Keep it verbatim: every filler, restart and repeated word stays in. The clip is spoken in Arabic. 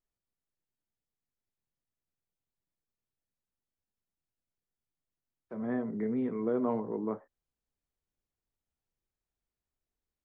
تمام، جميل، الله ينور والله.